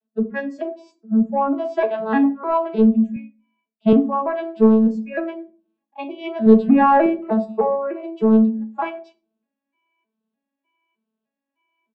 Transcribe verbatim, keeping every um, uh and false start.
The princes, who formed the second line of Roman infantry, came forward and joined the spearmen, and even the triarii pressed forward and joined in the fight.